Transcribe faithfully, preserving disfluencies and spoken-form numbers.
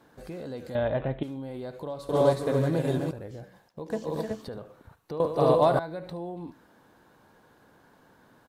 के like attacking में या क्रॉस प्रोवाइड करने में हेल्प करेगा। ओके ओके चलो तो और अगर तो